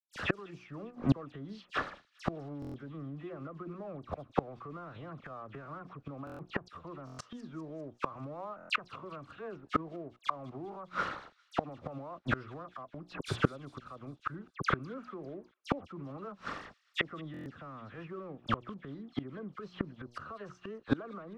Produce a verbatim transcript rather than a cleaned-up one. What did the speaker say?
Révolution dans le pays. Pour vous donner une idée, un abonnement au transport en commun, rien qu'à Berlin, coûte normalement quatre-vingt-six euros par mois, quatre-vingt-treize euros à Hambourg. Pendant trois mois, de juin à août, cela ne coûtera donc plus que neuf euros pour tout le monde. Et comme il y a des trains régionaux dans tout le pays, il est même possible de traverser l'Allemagne